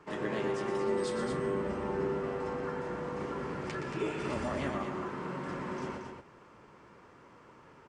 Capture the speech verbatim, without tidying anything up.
The grenades in this room. Oh, more ammo.